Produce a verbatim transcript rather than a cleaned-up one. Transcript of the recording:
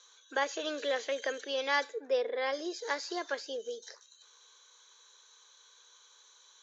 Va ser inclòs al Campionat de Ral·lis Àsia-Pacífic.